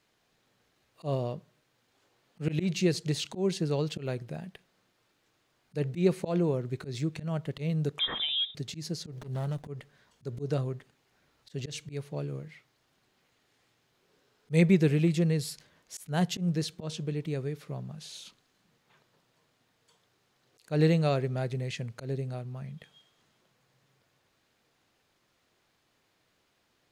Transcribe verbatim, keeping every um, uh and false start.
uh, religious discourse is also like that. That be a follower, because you cannot attain the, the Jesushood, the Nanakhood, the Buddhahood. So just be a follower. Maybe the religion is snatching this possibility away from us, coloring our imagination, coloring our mind.